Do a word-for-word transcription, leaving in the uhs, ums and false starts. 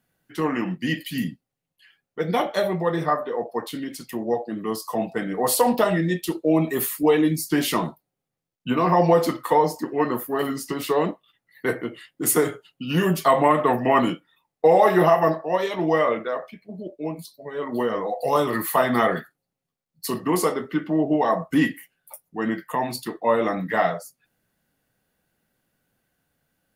petroleum, B P. But not everybody have the opportunity to work in those companies. Or sometimes you need to own a fueling station. You know how much it costs to own a fueling station? It's a huge amount of money. Or you have an oil well. There are people who own oil well or oil refinery. So those are the people who are big when it comes to oil and gas.